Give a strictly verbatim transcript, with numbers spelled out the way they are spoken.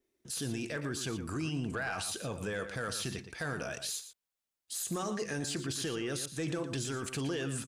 in the ever-so-green grass of their parasitic paradise. Smug and supercilious, they don't deserve to live,